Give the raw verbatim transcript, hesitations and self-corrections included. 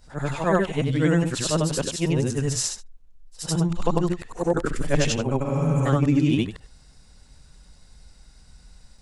How can you yearn for sunset's skin as this? Some public corporate professional will lead.